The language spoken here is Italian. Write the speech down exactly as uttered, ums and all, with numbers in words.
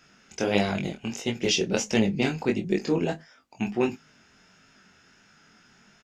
Reale, un semplice bastone bianco di betulla con punte